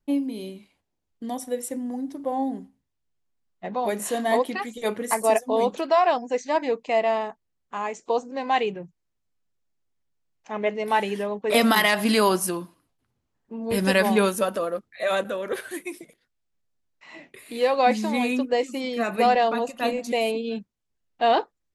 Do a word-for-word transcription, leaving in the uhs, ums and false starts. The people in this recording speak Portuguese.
M. Nossa, deve ser muito bom. É Vou bom. adicionar aqui Outras, porque eu agora, preciso muito. outro dorama, não sei se você já viu, que era a esposa do meu marido. A mulher do meu marido, alguma coisa É assim. maravilhoso. É Muito bom. maravilhoso, eu adoro. Eu adoro. Eu gosto muito Gente, eu desses ficava doramas que impactadíssima. tem. Hã?